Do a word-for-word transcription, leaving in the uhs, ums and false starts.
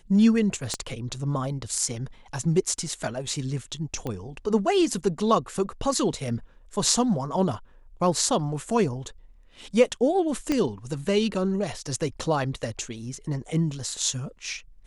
New interest came to the mind of Sim, as midst his fellows he lived and toiled, but the ways of the Glug folk puzzled him, for some won honour, while some were foiled. Yet all were filled with a vague unrest as they climbed their trees in an endless search.